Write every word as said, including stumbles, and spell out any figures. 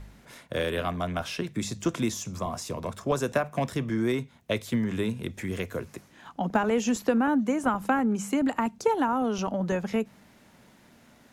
euh, les rendements de marché, puis c'est toutes les subventions. Donc, trois étapes, contribuer, accumuler et puis récolter. On parlait justement des enfants admissibles. À quel âge on devrait